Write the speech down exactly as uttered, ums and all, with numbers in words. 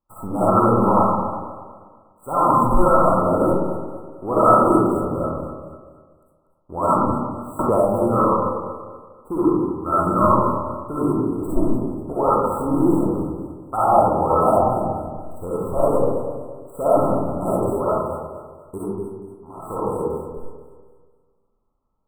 Namun, sampai wajib one, stand up, two, run up, three, four, five, relax, six, seven, eight, eight,